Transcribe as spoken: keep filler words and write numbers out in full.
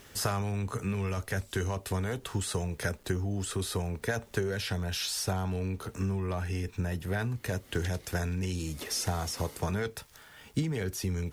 Számunk nulla kettő hatvanöt huszonkettő húsz huszonkettő, es em es számunk nulla hét negyven kettő hetvennégy száz hatvanöt, e-mail címünk